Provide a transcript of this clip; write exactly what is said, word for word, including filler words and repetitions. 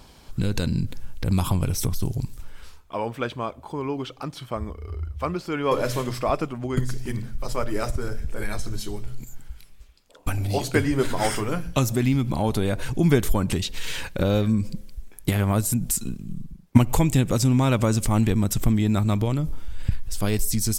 ne, dann, dann machen wir das doch so rum. Aber um vielleicht mal chronologisch anzufangen, wann bist du denn überhaupt erstmal gestartet und wo ging es hin? Was war die erste, deine erste Mission? Aus Berlin mit dem Auto, ne? Aus Berlin mit dem Auto, ja. Umweltfreundlich. Ähm, ja, wir sind, man kommt ja, also normalerweise fahren wir immer zur Familie nach Narbonne. Das war jetzt dieses